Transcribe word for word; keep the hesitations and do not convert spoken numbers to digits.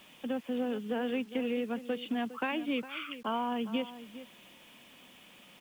За жителей Восточной Абхазии. А если